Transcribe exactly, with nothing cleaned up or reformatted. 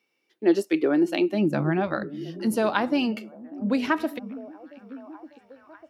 you know, just be doing the same things over and over. And so I think we have to figure